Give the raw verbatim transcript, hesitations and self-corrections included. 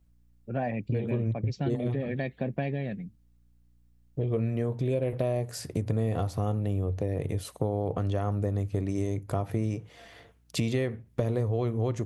राय है कि बिल्कुल अगर पाकिस्तान न्यूक्लियर न्यूक्लियर अटैक कर पाएगा या नहीं? बिल्कुल न्यूक्लियर अटैक्स इतने आसान नहीं होते हैं। इसको अंजाम देने के लिए काफ़ी चीज़ें पहले हो हो चुकी